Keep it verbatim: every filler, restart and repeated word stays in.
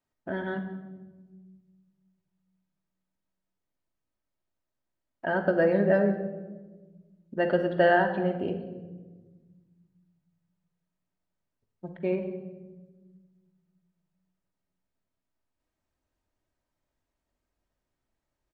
اها. اه، طب ده جامد اوي. ده كنت بتلعب في نادي ايه؟ اوكي.